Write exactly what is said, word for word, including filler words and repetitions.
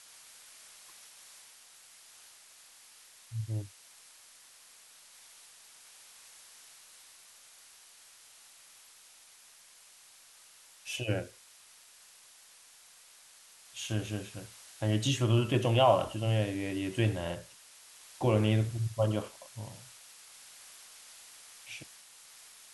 嗯是是是是，感觉基础都是最重要的，最重要也也最难，过了那一关就好。哦，是。